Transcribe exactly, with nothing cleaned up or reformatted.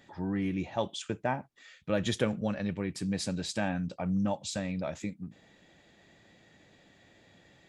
really helps with that. But I just don't want anybody to misunderstand. I'm not saying that I think